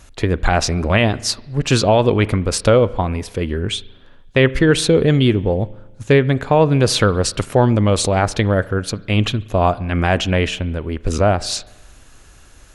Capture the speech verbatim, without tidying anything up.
To the passing glance, which is all that we can bestow upon these figures, they appear so immutable that they have been called into service to form the most lasting records of ancient thought and imagination that we possess.